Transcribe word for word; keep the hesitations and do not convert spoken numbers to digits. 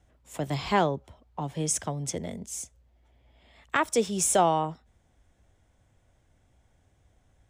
for the help of his countenance. After he saw